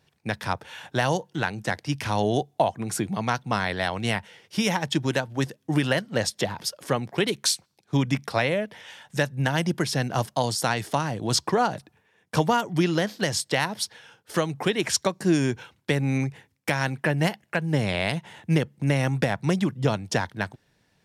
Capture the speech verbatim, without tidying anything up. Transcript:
นะครับแล้วหลังจากที่เขาออกหนังสือมามากมายแล้วเนี่ย he had to put up with relentless jabs from critics who declared that ninety percent of all sci-fi was crud คำว่า relentless jabs from critics ก็คือเป็นการกระแนะกระแหนเหน็บแนมแบบไม่หยุดหย่อนจากนัก